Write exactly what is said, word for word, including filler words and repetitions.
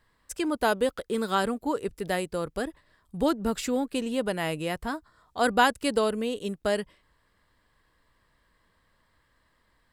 اس کے مطابق ان غاروں کو ابتدائی طور پر بدھ بھکشوؤں کے لیے بنایا گیا تھا اور بعد کے دور میں ان پر